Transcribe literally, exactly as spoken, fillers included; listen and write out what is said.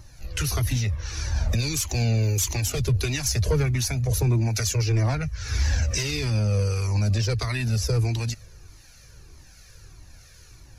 tout sera figé. Et nous, ce qu'on, ce qu'on souhaite obtenir, c'est trois virgule cinq pour cent d'augmentation générale. Et euh, on a déjà parlé de ça vendredi.